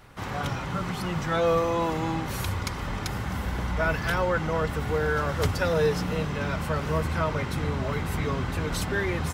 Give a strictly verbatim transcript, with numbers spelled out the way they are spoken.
Uh, purposely drove about an hour north of where our hotel is in uh, from North Conway to Whitefield to experience